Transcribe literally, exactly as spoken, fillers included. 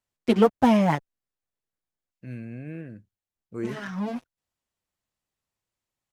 ติด ลบแปด อืม อุ๊ย หนาว